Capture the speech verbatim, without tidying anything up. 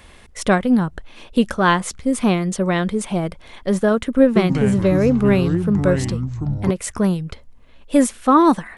Starting up, he clasped his hands around his head as though to prevent his very brain from bursting, and exclaimed, "His father!